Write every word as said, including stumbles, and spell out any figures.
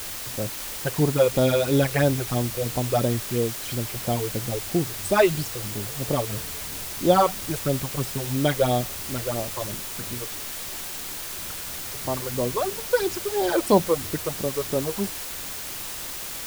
te kurde, te legendy tam, te pandareńskie, się tam czytały i tak dalej. Kurde, zajebiste to było, naprawdę. Ja jestem po prostu mega, mega fanem takiego farmy golda, ale wiecie, to nie jest open tak naprawdę ten, no to